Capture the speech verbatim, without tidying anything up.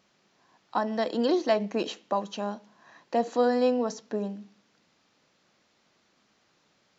on the English language voucher the following was print